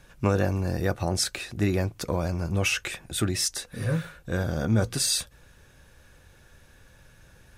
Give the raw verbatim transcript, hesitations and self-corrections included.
når en japansk dirigent og en norsk solist ja. uh, møtes.